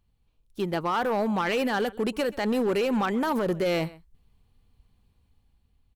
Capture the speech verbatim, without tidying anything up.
இந்த வாரம் மழைனால குடிக்கிற தண்ணி ஒரே மண்ணா வருதே.